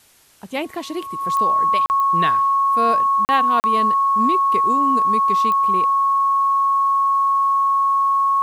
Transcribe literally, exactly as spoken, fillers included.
att jag inte kanske riktigt förstår det. Nej. För där har vi en mycket ung, mycket skicklig